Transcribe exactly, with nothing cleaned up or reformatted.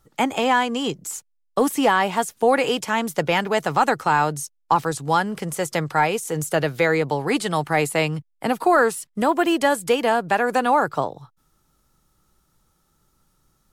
and A I needs. O C I has four to eight times the bandwidth of other clouds, offers one consistent price instead of variable regional pricing, and of course, nobody does data better than Oracle.